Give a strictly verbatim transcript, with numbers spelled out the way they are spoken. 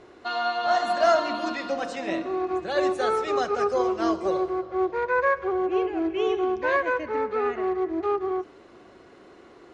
Aj zdravi budi domaćine, zdravica svima tako naokolo. Vino, vino, dvadeset drugara.